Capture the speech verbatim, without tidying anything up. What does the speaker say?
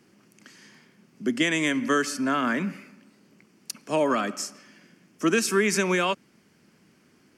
Beginning in verse nine, Paul writes, "For this reason we all